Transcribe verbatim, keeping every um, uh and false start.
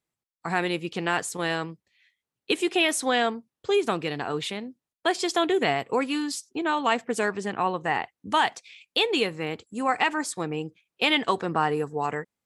Or how many of you cannot swim? If you can't swim, please don't get in the ocean. Let's just don't do that, or use, you know, life preservers and all of that. But in the event you are ever swimming in an open body of water,